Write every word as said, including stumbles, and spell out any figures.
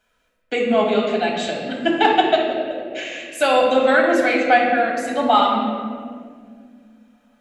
Big Mobile connection. So Laverne was raised by her single mom.